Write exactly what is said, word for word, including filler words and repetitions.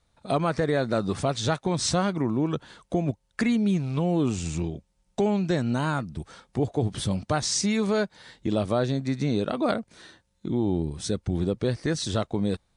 A materialidade do fato já consagra o Lula como criminoso, condenado por corrupção passiva e lavagem de dinheiro. Agora, o Sepúlveda pertence já começou